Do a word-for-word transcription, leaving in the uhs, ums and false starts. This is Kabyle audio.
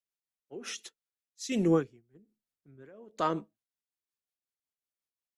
Ɣuct sin n wagimen, mraw ṭam.